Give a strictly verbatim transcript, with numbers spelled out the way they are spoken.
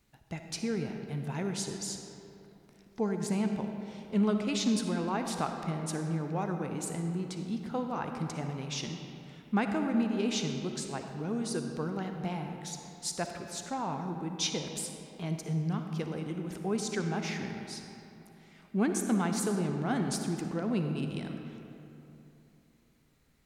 bacteria and viruses. For example, in locations where livestock pens are near waterways and lead to E. coli contamination, mycoremediation looks like rows of burlap bags stuffed with straw or wood chips and inoculated with oyster mushrooms. Once the mycelium runs through the growing medium,